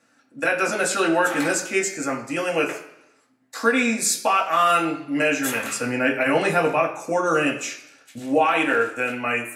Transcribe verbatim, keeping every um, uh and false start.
That doesn't necessarily work in this case because I'm dealing with pretty spot on measurements. I mean, I, I only have about a quarter inch wider than my